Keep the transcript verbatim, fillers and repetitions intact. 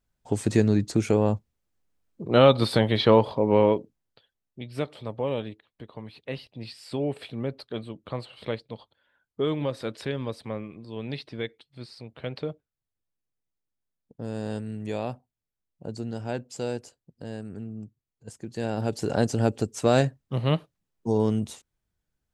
Profitieren nur die Zuschauer. Ja, das denke ich auch, aber wie gesagt, von der Baller League bekomme ich echt nicht so viel mit. Also kannst du vielleicht noch irgendwas erzählen, was man so nicht direkt wissen könnte? Ähm, ja, also eine Halbzeit. Ähm, in, es gibt ja Halbzeit eins und Halbzeit zwei. Mhm. Und